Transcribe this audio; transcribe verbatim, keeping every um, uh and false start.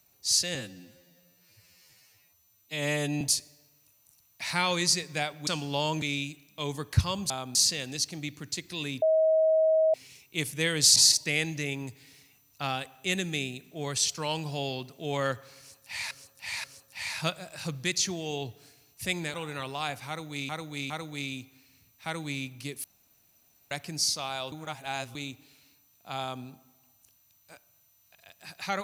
sin. And how is it that some longing overcomes um, sin? This can be particularly if there is standing uh, enemy or stronghold or ha- habitual thing that in our life. How do we? How do we? How do we? How do we get reconciled? We um, how do